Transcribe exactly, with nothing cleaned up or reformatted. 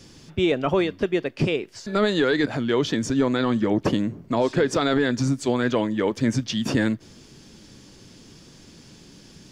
变，然后有特别的 caves。那边有一个很流行是用那种游艇，然后可以在那边就是做那种游艇是几天。